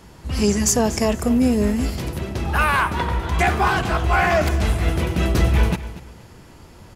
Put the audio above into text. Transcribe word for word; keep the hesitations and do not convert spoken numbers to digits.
¿Has ido se va a quedar conmigo, bebé? ¡Ah! ¿Qué pasa, pues?